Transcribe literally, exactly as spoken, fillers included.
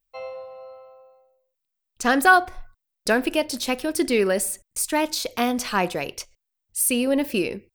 Time's up! Don't forget to check your to-do list, stretch, and hydrate. See you in a few.